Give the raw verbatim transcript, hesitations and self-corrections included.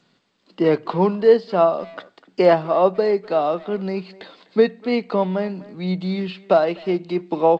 Der Kunde sagt, er habe gar nicht mitbekommen, wie die Speiche gebrochen